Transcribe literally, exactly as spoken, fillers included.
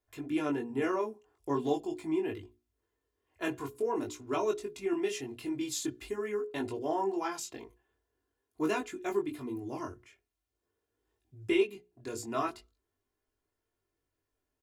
can be on a narrow or local community, and performance relative to your mission can be superior and long-lasting without you ever becoming large. Big does not